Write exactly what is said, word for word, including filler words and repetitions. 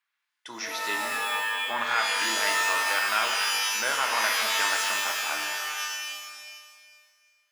Tout juste élu, Konrad Wilhelm von Wernau meurt avant la confirmation papale.